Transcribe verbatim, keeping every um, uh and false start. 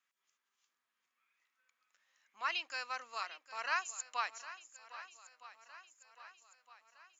Маленькая Варвара, пора спать.